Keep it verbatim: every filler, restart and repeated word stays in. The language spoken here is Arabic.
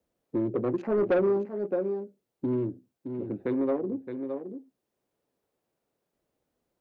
مم، طب مفيش حاجة تانية مفيش حاجة تانية امم في امم الفيلم ده برضه الفيلم ده برضه